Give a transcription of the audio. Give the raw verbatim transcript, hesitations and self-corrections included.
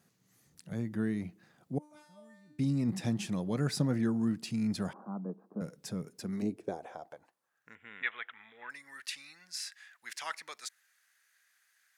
I agree. What, how are you being intentional? What are some of your routines or habits to, to, to make that happen? Mm-hmm. You have like morning routines. We've talked about this.